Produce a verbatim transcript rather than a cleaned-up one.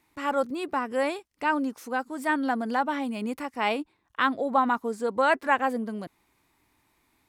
भारतनि बागै गावनि खुगाखौ जानला मोनला बाहायनायनि थाखाय आं अबामाखौ जोबोद रागा जोंदोंमोन!